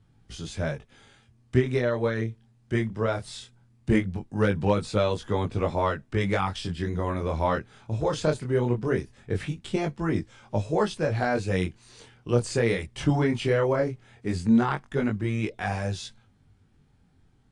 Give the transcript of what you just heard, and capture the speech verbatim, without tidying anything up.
his head. Big airway, big breaths, big red blood cells going to the heart, big oxygen going to the heart. A horse has to be able to breathe. If he can't breathe, a horse that has a, let's say, a two-inch airway is not going to be as